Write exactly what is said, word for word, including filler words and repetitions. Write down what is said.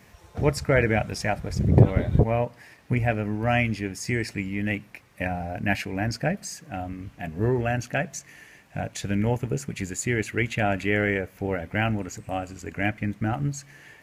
What's great about the southwest of Victoria? Well, we have a range of seriously unique uh, natural landscapes um, and rural landscapes. Uh, to the north of us, which is a serious recharge area for our groundwater supplies, is the Grampians Mountains.